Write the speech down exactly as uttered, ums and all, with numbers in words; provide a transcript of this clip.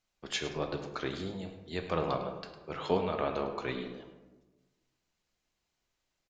Виконавчою владою в Україні є парламент – Верховна Рада України.